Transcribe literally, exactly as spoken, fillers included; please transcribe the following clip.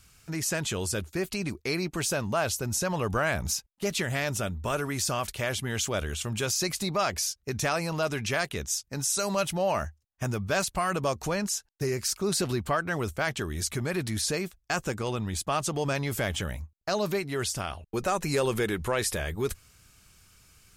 and essentials at fifty to eighty percent less than similar brands. Get your hands on buttery soft cashmere sweaters from just sixty bucks, Italian leather jackets, and so much more. And the best part about Quince, they exclusively partner with factories committed to safe, ethical, and responsible manufacturing. Elevate your style without the elevated price tag with